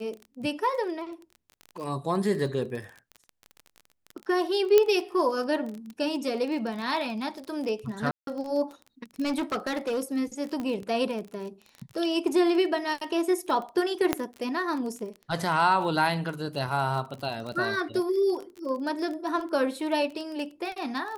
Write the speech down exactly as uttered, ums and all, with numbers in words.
देखा है तुमने? कौ- कौन सी जगह पे? कहीं भी देखो, अगर कहीं जलेबी बना रहे हैं ना तो तुम देखना, अच्छा। मतलब वो हाथ में जो पकड़ते हैं उसमें से तो गिरता ही रहता है। तो एक जलेबी बना के ऐसे स्टॉप तो नहीं कर सकते ना हम उसे। अच्छा हाँ, वो लाइन कर देते हैं, हाँ हाँ, पता है पता है हाँ, मुझे। तो वो वो मतलब हम कर्सू राइटिंग लिखते हैं ना,